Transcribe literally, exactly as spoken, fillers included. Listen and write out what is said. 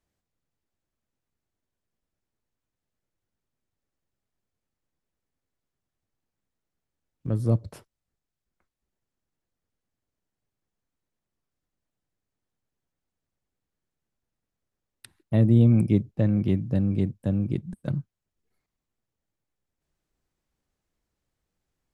بالظبط. قديم جدا جدا جدا جدا.